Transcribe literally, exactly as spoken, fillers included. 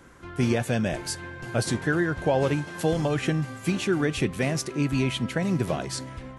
The F M X, a superior quality, full-motion, feature-rich advanced aviation training device,